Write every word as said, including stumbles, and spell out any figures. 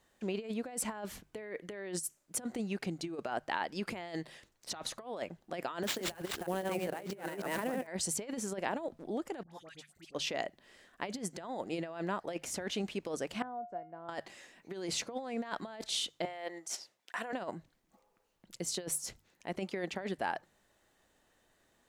media, you guys have, there, there's something you can do about that. You can stop scrolling. Like, honestly, that is one of the things that I do. And I'm kind of embarrassed to say this is like, I don't look at a whole bunch of people's shit. I just don't, you know, I'm not like searching people's accounts. I'm not really scrolling that much. And I don't know. It's just, I think you're in charge of that.